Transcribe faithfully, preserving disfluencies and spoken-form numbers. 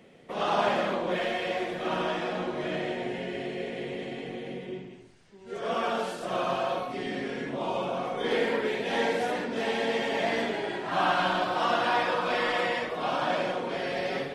Fly away, fly away. Just a few more weary days and then I'll fly away, fly away.